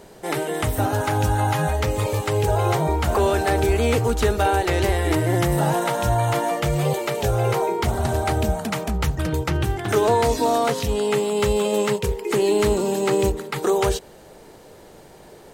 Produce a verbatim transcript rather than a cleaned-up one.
Kona nili uchembalele Roboshi